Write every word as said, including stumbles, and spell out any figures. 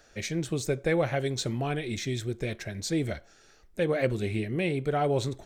was that they were having some minor issues with their transceiver. They were able to hear me, but I wasn't